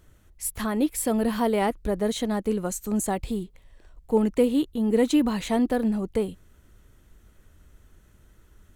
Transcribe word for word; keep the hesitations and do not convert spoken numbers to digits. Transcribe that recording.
स्थानिक संग्रहालयात प्रदर्शनातील वस्तूंसाठी कोणतेही इंग्रजी भाषांतर नव्हते.